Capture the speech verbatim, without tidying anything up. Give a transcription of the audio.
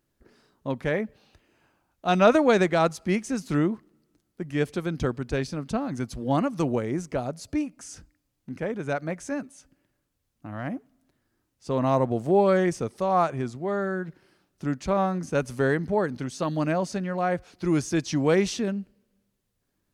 Okay? Another way that God speaks is through the gift of interpretation of tongues. It's one of the ways God speaks. Okay? Does that make sense? All right? So an audible voice, a thought, His word, through tongues, that's very important. Through someone else in your life, through a situation.